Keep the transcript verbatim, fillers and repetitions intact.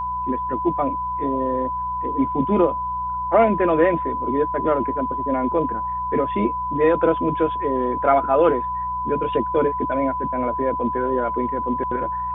que les preocupan eh, el futuro, probablemente no de ENCE, porque ya está claro que se han posicionado en contra, pero sí de otros muchos eh, trabajadores de otros sectores que también afectan a la ciudad de Pontevedra y a la provincia de Pontevedra.